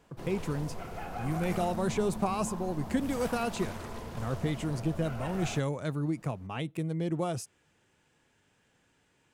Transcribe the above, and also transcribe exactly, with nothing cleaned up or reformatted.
Our patrons, you make all of our shows possible. We couldn't do it without you. And our patrons get that bonus show every week called Mike in the Midwest.